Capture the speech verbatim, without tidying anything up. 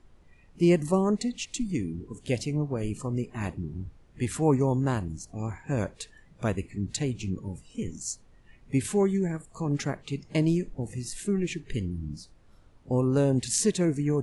The advantage to you of getting away from the Admiral before your mans are hurt by the contagion of his, before you have contracted any of his foolish opinions, or learned to sit over your